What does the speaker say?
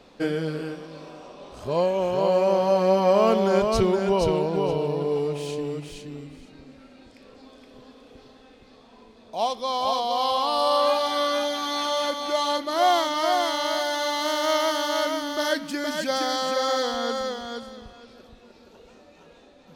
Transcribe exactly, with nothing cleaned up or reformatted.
خانه تو باشی آقا